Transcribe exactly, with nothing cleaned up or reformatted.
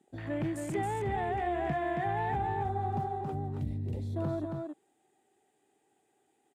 السلام.